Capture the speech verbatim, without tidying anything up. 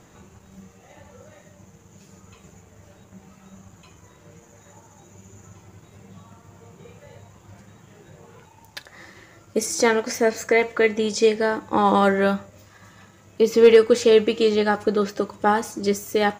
इस चैनल को सब्सक्राइब कर दीजिएगा और इस वीडियो को शेयर भी कीजिएगा आपके दोस्तों के पास, जिससे आप